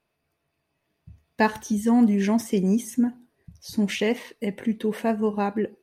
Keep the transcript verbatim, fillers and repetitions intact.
Partisan du jansénisme, son chef est plutôt favorable